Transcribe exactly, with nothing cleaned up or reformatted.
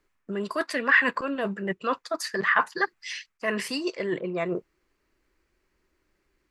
من كتر ما احنا كنا بنتنطط في الحفلة، كان في ال... ال- يعني